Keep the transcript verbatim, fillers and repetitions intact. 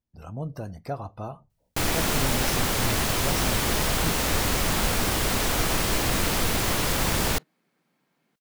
de la montagne Carapa,